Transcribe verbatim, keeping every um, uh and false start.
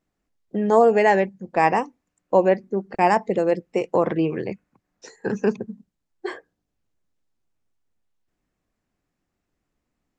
No volver a ver tu cara o ver tu cara pero verte horrible.